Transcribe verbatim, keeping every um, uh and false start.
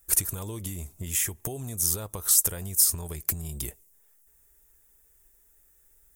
в технологии еще помнит запах страниц новой книги.